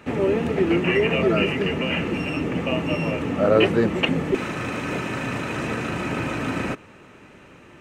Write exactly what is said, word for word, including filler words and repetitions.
Arazideyim.